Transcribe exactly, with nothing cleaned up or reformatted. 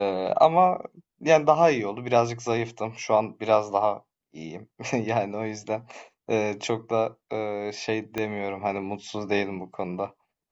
Ee, ama yani daha iyi oldu. Birazcık zayıftım. Şu an biraz daha iyiyim. Yani o yüzden e, çok da e, şey demiyorum. Hani mutsuz değilim bu konuda.